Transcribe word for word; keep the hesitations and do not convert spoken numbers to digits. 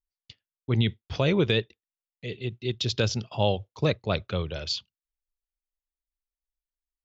when you play with it, it, it, it just doesn't all click like Go does.